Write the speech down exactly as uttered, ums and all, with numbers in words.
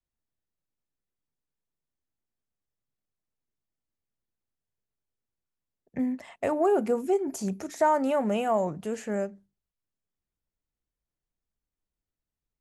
嗯，哎，我有个问题，不知道你有没有就是